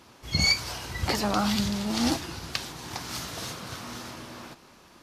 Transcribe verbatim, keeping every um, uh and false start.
그럼